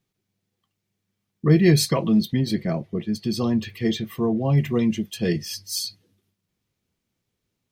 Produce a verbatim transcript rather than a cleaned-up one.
Radio Scotland's music output is designed to cater for a wide range of tastes.